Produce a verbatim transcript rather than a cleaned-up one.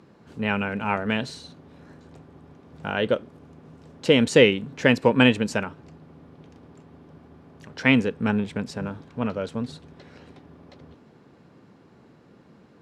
now known R M S. Uh, you've got T M C, Transport Management Centre. Or Transit Management Centre, one of those ones.